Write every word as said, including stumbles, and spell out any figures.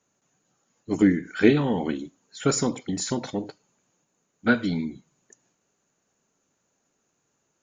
Rue Réan Henry, soixante mille cent trente Wavignies